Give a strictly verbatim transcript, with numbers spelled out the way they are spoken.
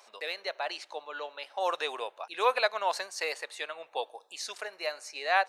Se vende a París como lo mejor de Europa. Y luego que la conocen, se decepcionan un poco y sufren de ansiedad